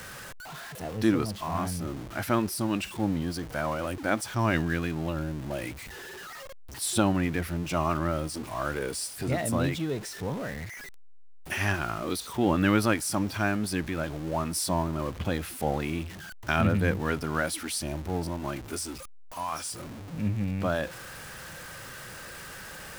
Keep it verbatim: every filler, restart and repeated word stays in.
That was Dude, so it was awesome. Fun. I found so much cool music that way. Like, that's how I really learned, like, so many different genres and artists. Cause yeah, it's it like, made you explore. Yeah, it was cool. And there was, like, sometimes there'd be, like, one song that would play fully out mm-hmm. of it where the rest were samples. I'm like, this is awesome. Mm-hmm. But